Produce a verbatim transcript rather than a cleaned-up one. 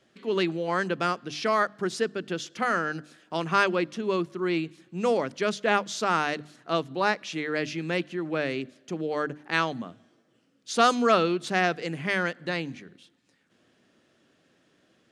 Equally warned about the sharp, precipitous turn on Highway two oh three North, just outside of Blackshear as you make your way toward Alma. Some roads have inherent dangers.